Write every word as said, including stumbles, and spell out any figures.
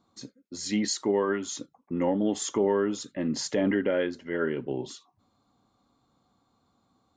z-scores, normal scores, and standardized variables.